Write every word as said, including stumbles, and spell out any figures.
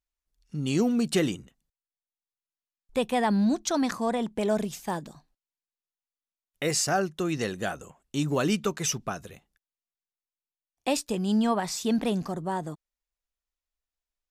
Ni un Michelin. Te queda mucho mejor el pelo rizado. Es alto y delgado, igualito que su padre. Este niño va siempre encorvado.